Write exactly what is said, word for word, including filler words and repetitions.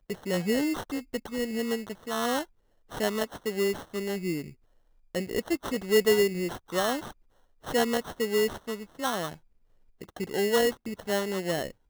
The lahoon stood between him and the flower, so much the worse for Lahoon, and if it should wither in his grasp, so much the worse for the flower. It could always be thrown away.